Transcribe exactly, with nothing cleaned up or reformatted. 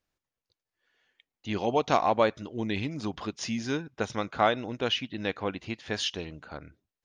Die Roboter arbeiten ohnehin so präzise, dass man keinen Unterschied in der Qualität feststellen kann.